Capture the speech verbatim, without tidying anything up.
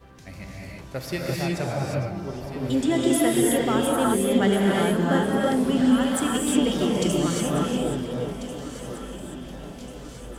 तफसील के साथ सब इंडिया की सरहद के पास से मिलने वाले मुरादों पर खुदा हुए हाथ से लिखी लकीर जिस्म है।